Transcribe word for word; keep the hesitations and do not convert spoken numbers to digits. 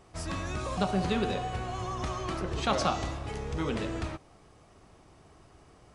Nothing to do with it. Shut up. Ruined it.